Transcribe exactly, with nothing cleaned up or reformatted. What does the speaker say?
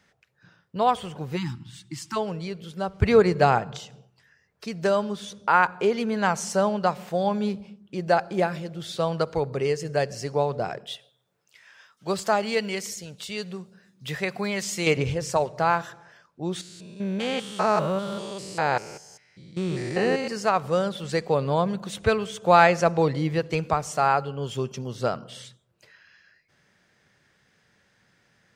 Nossos governos estão unidos na prioridade que damos à eliminação da fome e, da, e à redução da pobreza e da desigualdade. Gostaria, nesse sentido, de reconhecer e ressaltar os grandes avanços econômicos pelos quais a Bolívia tem passado nos últimos anos.